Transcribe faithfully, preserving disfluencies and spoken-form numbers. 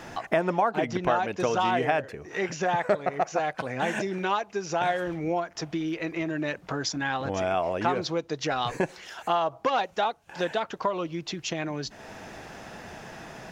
And the marketing department told desire, you you had to. Exactly, exactly. I do not desire and want to be an internet personality. Well, it comes you... with the job. uh, but doc, the Doctor Carlo YouTube channel is